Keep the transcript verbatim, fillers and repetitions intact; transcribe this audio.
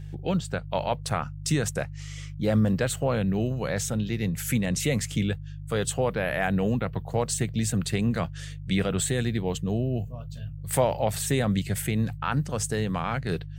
onsdag og optager tirsdag, jamen der tror jeg, Novo er sådan lidt en finansieringskilde, for jeg tror, der er nogen, der på kort sigt ligesom tænker, vi reducerer lidt i vores Novo, for at se, om vi kan finde andre steder i markedet,